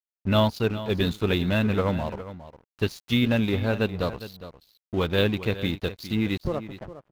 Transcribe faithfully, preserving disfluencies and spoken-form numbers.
ناصر بن سليمان العمر تسجيلا لهذا الدرس، وذلك في تفسير سورة